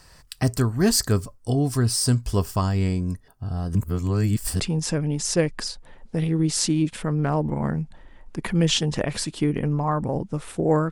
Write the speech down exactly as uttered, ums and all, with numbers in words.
At the risk of oversimplifying uh, the belief that eighteen seventy-six that he received from Melbourne the commission to execute in marble the four